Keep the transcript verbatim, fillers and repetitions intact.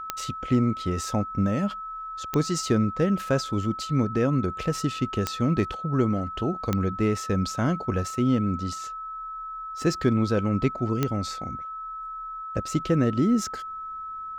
discipline qui est centenaire, se positionne-t-elle face aux outils modernes de classification des troubles mentaux comme le D S M cinq ou la C I M dix? C'est ce que nous allons découvrir ensemble. La psychanalyse